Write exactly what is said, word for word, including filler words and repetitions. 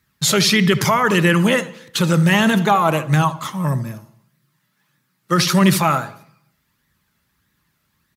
So she departed and went to the man of God at Mount Carmel. Verse twenty-five.